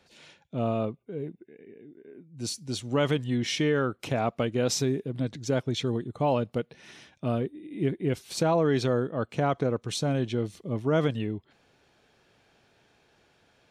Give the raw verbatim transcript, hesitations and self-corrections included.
uh, this this revenue share cap, I guess. I'm not exactly sure what you call it, but uh, if, if salaries are, are capped at a percentage of, of revenue,